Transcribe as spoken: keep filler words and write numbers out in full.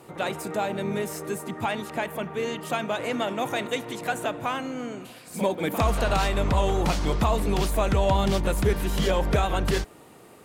Gleich zu deinem Mist ist die Peinlichkeit von Bild scheinbar immer noch ein richtig krasser Punch. Smoke mit Faust an einem O, hat nur pausenlos verloren und das wird sich hier auch garantiert